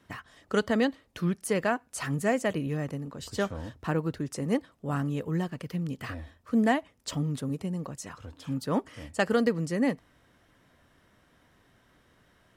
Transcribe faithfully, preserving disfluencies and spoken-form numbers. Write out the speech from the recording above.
그렇다면 둘째가 장자의 자리를 이어야 되는 것이죠. 그렇죠. 바로 그 둘째는 왕위에 올라가게 됩니다. 네. 훗날 정종이 되는 거죠. 그렇죠. 정종. 네. 자, 그런데 문제는